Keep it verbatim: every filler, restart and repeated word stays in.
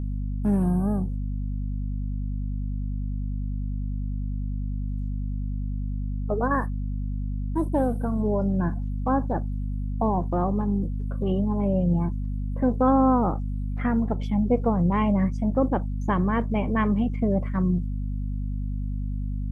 อืมแต่ว่าถ้าเธอกังวลน่ะว่าแบบออกแล้วมันเคว้งอะไรอย่างเงี้ยเธอก็ทำกับฉันไปก่อนได้นะฉันก็แบบสามารถแนะนำให้เธอทำ